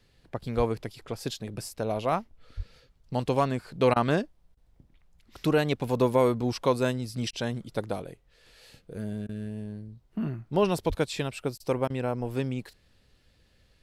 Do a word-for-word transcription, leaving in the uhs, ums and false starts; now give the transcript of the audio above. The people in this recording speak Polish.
packingowych, takich klasycznych, bez stelaża, montowanych do ramy, które nie powodowałyby uszkodzeń, zniszczeń i tak dalej. Hmm. Można spotkać się na przykład z torbami ramowymi,